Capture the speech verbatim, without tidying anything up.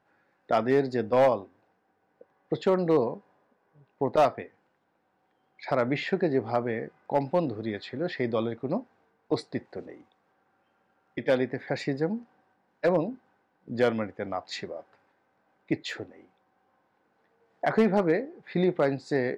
তাদের যে দল প্রচণ্ড প্রতাপে সারা বিশ্বকে যেভাবে কম্পন ধরিয়েছিল, সেই দলের কোনো অস্তিত্ব নেই। ইতালিতে ফ্যাসিজম এবং জার্মানিতে নাৎসিবাদ, কিচ্ছু নেই। একইভাবে ফিলিপাইন্সে